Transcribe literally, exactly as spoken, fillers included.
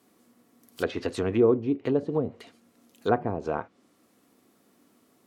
La citazione di oggi è la seguente: la casa